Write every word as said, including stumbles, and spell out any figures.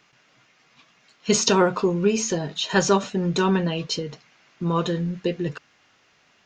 Historical research has often dominated modern biblical.